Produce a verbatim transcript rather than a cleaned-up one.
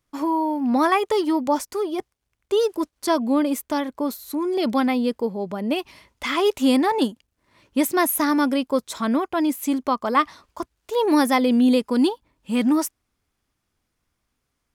ओह, मलाई त यो वस्तु यति उच्च गुणस्तरको सुनले बनाइएको हो भन्ने थाहै थिएन नि। यसमा सामग्रीको छनोट अनि शिल्पकला कति मजाले मिलेको नि, हेर्नुहोस्।